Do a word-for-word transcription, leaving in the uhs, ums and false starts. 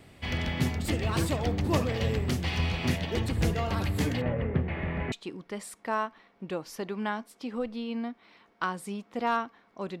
U Teska do sedmnáct hodin a zítra od